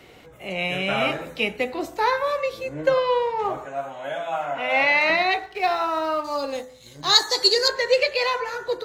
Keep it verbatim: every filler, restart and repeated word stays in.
Eh, ¿qué, ¿Qué te costaba, mijito? Mm, que la nueva. Eh, qué óvole. Hasta que yo no te dije que era blanco.